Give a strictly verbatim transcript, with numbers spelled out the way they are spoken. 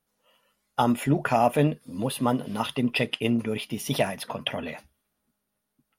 Am Flughafen muss man nach dem Check-in durch die Sicherheitskontrolle.